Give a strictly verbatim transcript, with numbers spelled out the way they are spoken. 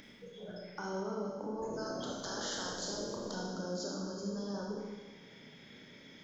Aba bakobwa tutashatse gutangaza amazina yabo